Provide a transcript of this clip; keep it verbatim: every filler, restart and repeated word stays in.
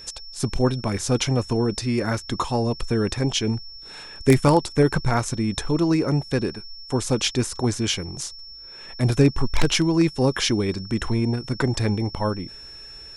supported by such an authority as to call up their attention, they felt their capacity totally unfitted for such disquisitions, and they perpetually fluctuated between the contending parties.